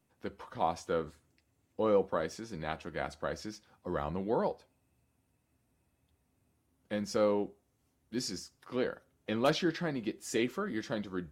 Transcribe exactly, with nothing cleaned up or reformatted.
the cost of oil prices and natural gas prices around the world. And so this is clear. Unless you're trying to get safer, you're trying to